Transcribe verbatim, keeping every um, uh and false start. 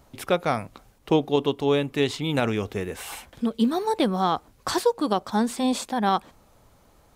いつかかん登校と登園停止になる予定です。今までは家族が感染したら